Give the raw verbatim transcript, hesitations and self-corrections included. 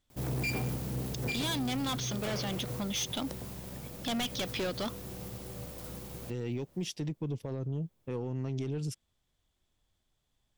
İyi, annem ne yapsın, biraz önce konuştum. Yemek yapıyordu. Ee, yok mu hiç dedikodu falan ya? E, ondan geliriz.